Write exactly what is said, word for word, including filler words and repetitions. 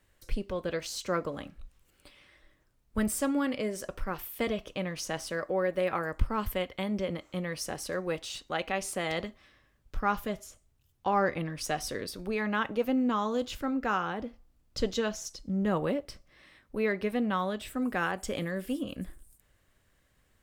people that are struggling. When someone is a prophetic intercessor, or they are a prophet and an intercessor, which, like I said, prophets are intercessors. We are not given knowledge from God to just know it. We are given knowledge from God to intervene.